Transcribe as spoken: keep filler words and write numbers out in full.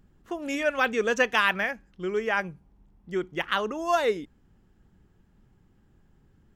พรุ่งนี้เป็นวันหยุดราชการนะรู้หรือยังหยุดยาวด้วย